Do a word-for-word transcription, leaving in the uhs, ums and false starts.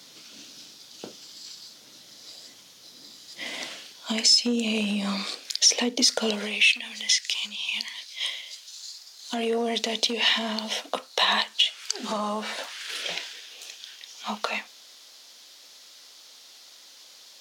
I see a um, slight discoloration of the skin here. Are you aware that you have a patch of... Okay.